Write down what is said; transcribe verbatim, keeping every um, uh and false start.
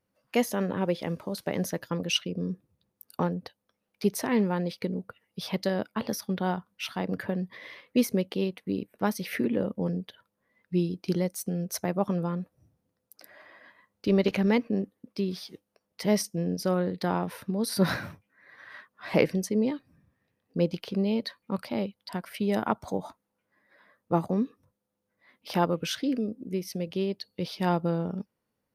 Gestern habe ich einen Post bei Instagram geschrieben und die Zeilen waren nicht genug. Ich hätte alles runterschreiben können, wie es mir geht, wie was ich fühle und wie die letzten zwei Wochen waren. Die Medikamenten, die ich testen soll, darf, muss, helfen sie mir? Medikinet, okay, Tag vier Abbruch. Warum? Ich habe beschrieben, wie es mir geht. Ich habe